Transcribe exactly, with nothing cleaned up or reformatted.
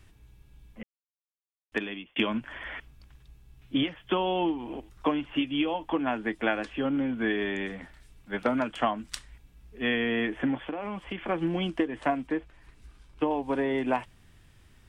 televisión. Y esto coincidió con las declaraciones de, de Donald Trump. Eh, se mostraron cifras muy interesantes sobre las